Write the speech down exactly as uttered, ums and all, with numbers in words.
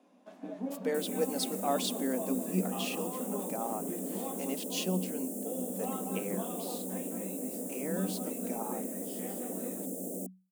bears witness with our spirit that we are children of God. And if children, then heirs. Heirs of God.